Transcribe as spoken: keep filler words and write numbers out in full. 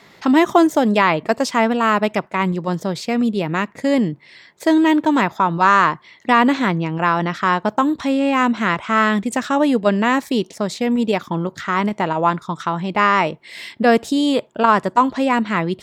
ทำให้คนส่วนใหญ่ก็จะใช้เวลาไปกับการอยู่บนโซเชียลมีเดียมากขึ้นซึ่งนั่นก็หมายความว่าร้านอาหารอย่างเรานะคะก็ต้องพยายามหาทางที่จะเข้าไปอยู่บนหน้าฟีดโซเชียลมีเดียของลูกค้าในแต่ละวันของเขาให้ได้โดยที่เราอาจจะต้องพยายามหาวิ